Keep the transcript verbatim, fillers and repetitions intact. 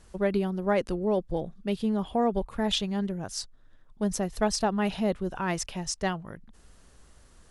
Already on the right the whirlpool, making a horrible crashing under us, whence I thrust out my head with eyes cast downward.